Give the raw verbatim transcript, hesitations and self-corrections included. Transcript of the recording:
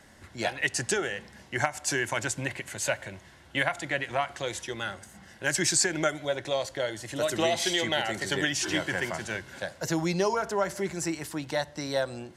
Yeah. And to do it, you have to, if I just nick it for a second, you have to get it that close to your mouth. And as we shall see in a moment where the glass goes, if you That's like glass really in your mouth, it's a really stupid yeah, okay, thing fine. to do. Okay. So we know we're at the right frequency if we get the, um,